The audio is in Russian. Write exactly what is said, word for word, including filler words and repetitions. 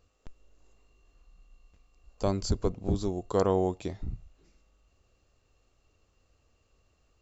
танцы под бузову караоке